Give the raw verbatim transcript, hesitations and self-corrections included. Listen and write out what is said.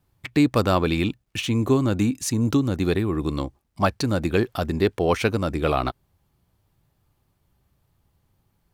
T പദാവലിയിൽ Shingo നദി സിന്ധു നദി വരെ ഒഴുകുന്നു, മറ്റ് നദികൾ അതിന്റെ പോഷകനദികളാണ്.